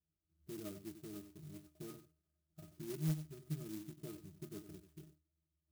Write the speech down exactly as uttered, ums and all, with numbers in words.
Teda o desať rokov neskôr asi jedna štvrtina rizika vzniku depresie.